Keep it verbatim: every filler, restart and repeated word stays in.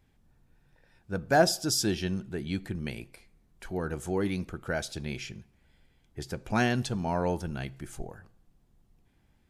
The best decision that you can make toward avoiding procrastination is to plan tomorrow the night before.